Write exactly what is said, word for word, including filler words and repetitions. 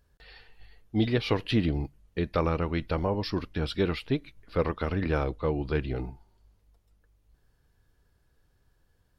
Mila zortziehun eta laurogeita hamabost urteaz geroztik ferrokarrila daukagu derion.